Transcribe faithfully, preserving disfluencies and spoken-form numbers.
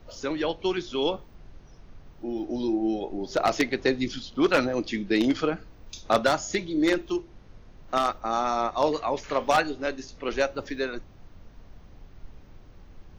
e autorizou o, o, o, a Secretaria de Infraestrutura, né, o antigo de Infra, a dar seguimento a, a, aos, aos trabalhos, né, desse projeto da federação.